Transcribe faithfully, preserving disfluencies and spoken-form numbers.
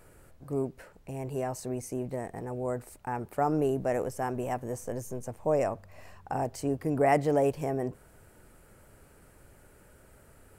group, and he also received a, an award f um, from me, but it was on behalf of the citizens of Holyoke, uh, to congratulate him and